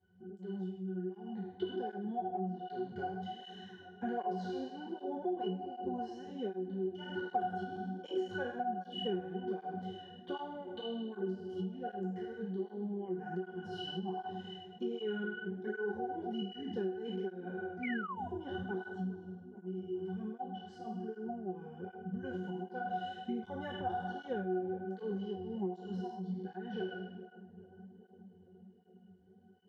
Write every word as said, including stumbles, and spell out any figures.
Dans une langue totalement envoûtante. Alors, ce nouveau roman est composé euh, de quatre parties extrêmement différentes, tant dans le style que dans la narration. Et euh, le roman débute avec euh, une première partie, mais vraiment tout simplement euh, bluffante. Une première partie euh, d'environ soixante-dix pages